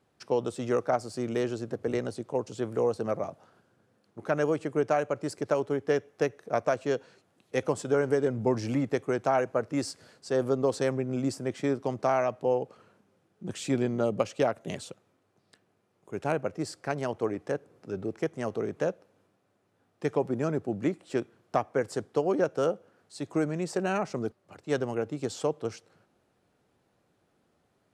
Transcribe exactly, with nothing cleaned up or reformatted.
Shkodrës, si Gjirokastës, si Lezhës, si Tepelenës, si Korçës, si Vlorës e me radhë. Nuk ka nevojë që kryetari i partisë këtë autoritet tek ata që e konsiderojnë veten borxhli tek kryetari i partisë se e vendos emrin në listën e Këshillit Kombëtar apo në Këshillin Bashkiak nesër. Kryetari i partisë ka një autoritet dhe duhet të ketë një autoritet tek opinioni publik që ta perceptojë atë si kryeministrin e ardhshëm dhe Partia Demokratike sot është